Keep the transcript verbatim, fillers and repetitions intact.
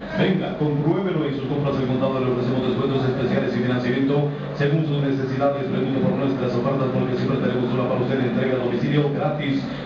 Venga, compruébelo y sus compras en contado le ofrecemos descuentos especiales y financiamiento según sus necesidades. Pregunte por nuestras ofertas porque siempre tenemos una para usted, entrega a domicilio gratis.